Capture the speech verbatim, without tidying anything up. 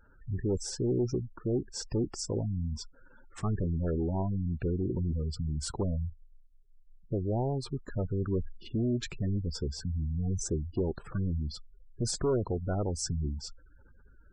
into a series of great state salons fronting their long and dirty windows in the square. The walls were covered with huge canvases in massive gilt frames, historical battle scenes,